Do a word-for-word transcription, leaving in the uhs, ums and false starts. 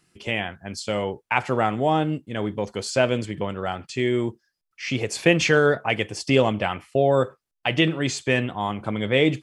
can. And so after round one, you know, we both go sevens. We go into round two. She hits Fincher. I get the steal. I'm down four. I didn't respin on Coming of Age,